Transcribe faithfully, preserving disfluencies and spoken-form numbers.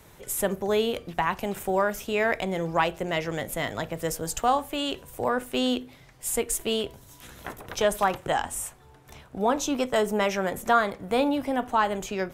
Simply back and forth here and then write the measurements in. Like if this was twelve feet, four feet, six feet, just like this. Once you get those measurements done, then you can apply them to your